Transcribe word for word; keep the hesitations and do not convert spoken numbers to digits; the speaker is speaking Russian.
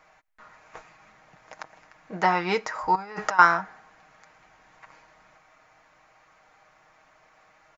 давид хуета